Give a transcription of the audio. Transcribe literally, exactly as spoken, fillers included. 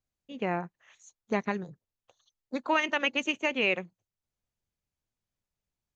Y ya, ya calmé. Y cuéntame, ¿qué hiciste ayer?